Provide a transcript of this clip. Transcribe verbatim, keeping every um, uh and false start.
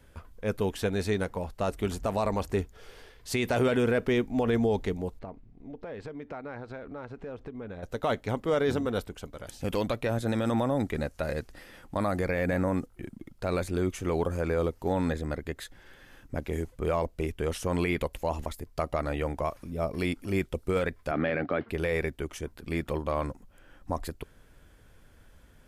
etuukseni siinä kohtaa, että kyllä sitä varmasti siitä hyödyn repii moni muukin, mutta, mutta ei se mitään, näinhän se, näin se tietysti menee, että kaikkihan pyörii sen menestyksen perässä. Ja tuon takiahan se nimenomaan onkin, että, että managereiden on tällaisille yksilöurheilijoille, kun on esimerkiksi mäkihyppy ja alppihiihto, jos on liitot vahvasti takana, jonka, ja li, liitto pyörittää meidän kaikki leiritykset, liitolta on maksettu